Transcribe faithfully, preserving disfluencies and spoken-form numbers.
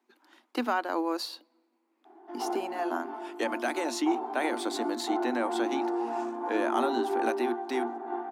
Det var der jo også i stenalderen. Ja, men der kan jeg sige, der kan jeg jo så simpelthen sige, den er jo så helt øh, anderledes, eller det er jo, det er jo